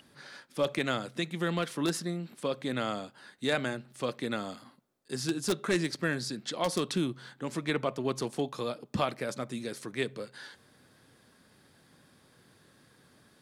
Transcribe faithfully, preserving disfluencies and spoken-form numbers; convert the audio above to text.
Fucking uh, thank you very much for listening. Fucking uh, yeah, man. Fucking uh, it's it's a crazy experience. And also, too, don't forget about the What's So Full podcast. Not that you guys forget, but